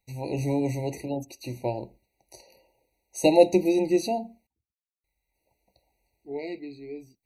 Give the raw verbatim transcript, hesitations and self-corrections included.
Je, vois- je, vois- je vois très bien de qui tu parles. C'est à moi de te poser une question? Ouais, B G, vas-y.